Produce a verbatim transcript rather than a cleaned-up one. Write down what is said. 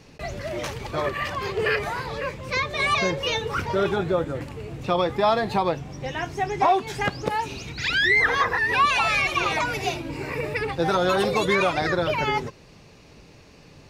चलो चलो चलो चलो शाबाश तैयार हैं शाबाश आउट इधर आ जाओ इनको भी हराना इधर